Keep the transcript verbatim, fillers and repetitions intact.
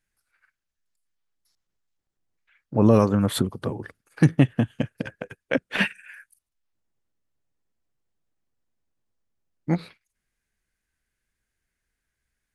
والله العظيم نفس اللي كنت اقوله.